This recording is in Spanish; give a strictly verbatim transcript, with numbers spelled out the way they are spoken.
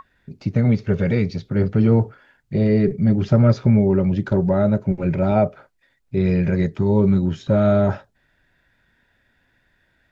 Sí tengo mis preferencias. Por ejemplo, yo eh, me gusta más como la música urbana, como el rap, el reggaetón, me gusta